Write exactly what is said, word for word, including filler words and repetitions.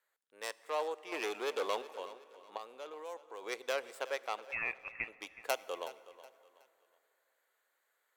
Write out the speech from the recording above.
Netravati railway দলংখন মাংগালোৰৰ প্ৰৱেশদ্বাৰ হিচাপে কাম কৰা বিখ্যাত দলং।